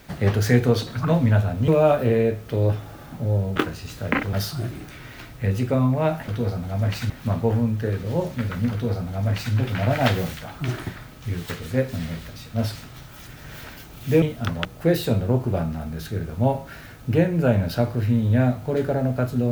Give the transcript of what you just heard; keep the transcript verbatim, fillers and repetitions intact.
えー、と生徒の皆さんには、えー、とお渡ししたいと思います。はい、えー、時間はお父さんがあまりしん、まあ、ごふん程度をめどにお父さんがあまりしんどくならないようにということでお願いいたします。で、あのクエスチョンのろくばんなんですけれども、現在の作品やこれからの活動